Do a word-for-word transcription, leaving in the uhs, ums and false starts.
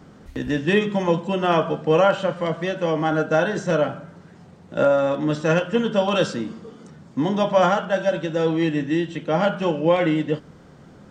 د دوی کومکونه په پوره شفافیت او امانتدارۍ سره مستحقینو ته ورسوي. موږ په هر ډګر کې دا ویلي دي چې که هر څوک غواړي